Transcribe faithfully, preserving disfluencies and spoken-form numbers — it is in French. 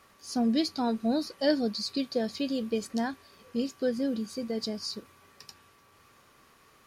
Son buste en bronze, œuvre du sculpteur Philippe Besnard, est exposé au lycée d'Ajaccio.